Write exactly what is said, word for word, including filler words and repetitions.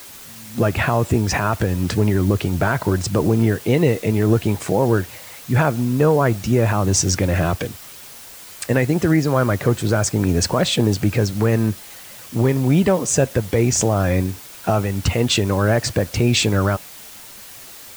like how things happened when you're looking backwards. But when you're in it and you're looking forward, you have no idea how this is going to happen. And I think the reason why my coach was asking me this question is because when when we don't set the baseline of intention or expectation around